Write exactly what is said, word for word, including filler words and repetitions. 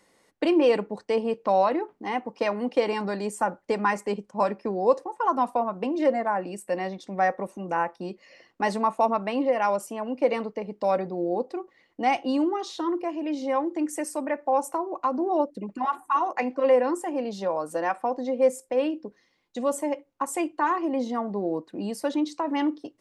Primeiro, por território, né, porque é um querendo ali sabe, ter mais território que o outro. Vamos falar de uma forma bem generalista, né, a gente não vai aprofundar aqui, mas de uma forma bem geral, assim, é um querendo o território do outro, né, e um achando que a religião tem que ser sobreposta ao, à do outro. Então, a, fal- a intolerância religiosa, né, a falta de respeito de você aceitar a religião do outro. E isso a gente está vendo que